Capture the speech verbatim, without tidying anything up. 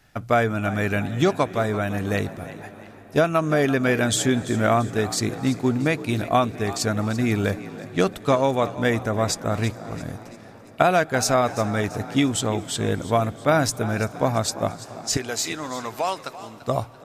päivänä meidän jokapäiväinen leipämme. Ja anna meille meidän syntimme anteeksi, niin kuin mekin anteeksi annamme niille, jotka ovat meitä vastaan rikkoneet. Äläkä saata meitä kiusaukseen, vaan päästä meidät pahasta, sillä sinun on valtakunta,